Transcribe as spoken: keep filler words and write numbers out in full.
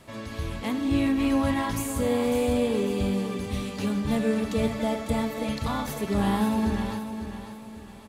And hear me when I'm saying you'll never get that damn thing off the ground.